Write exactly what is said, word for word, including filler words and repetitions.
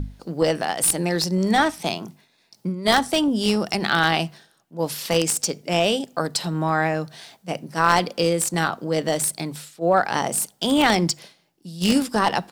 with us. And there's nothing, nothing you and I will face today or tomorrow that God is not with us and for us. And you've got a